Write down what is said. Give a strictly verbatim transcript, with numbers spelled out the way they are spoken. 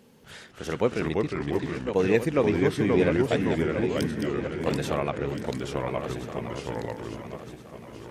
Pues se lo puede permitir. Se lo puede permitir. Podría decir lo mismo si viviera en España. Con deshonra la pregunta. Con deshonra la pregunta.